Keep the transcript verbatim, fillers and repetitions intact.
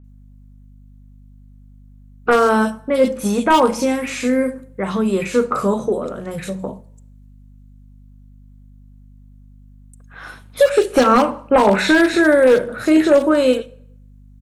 呃，那个《极道鲜师》，然后也是可火了，那时候就是讲老师是黑社会